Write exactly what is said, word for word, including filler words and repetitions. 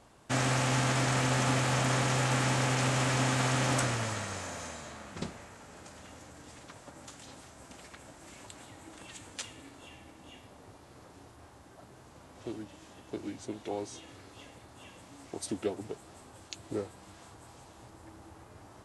Completely, completely simple as what's to go, but yeah.